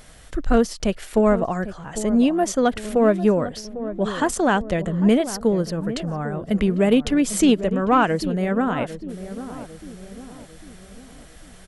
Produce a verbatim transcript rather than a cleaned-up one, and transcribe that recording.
Propose to take four of our class, and you must select four of yours. We'll hustle out there the minute school is over tomorrow and be ready to receive the marauders when they arrive.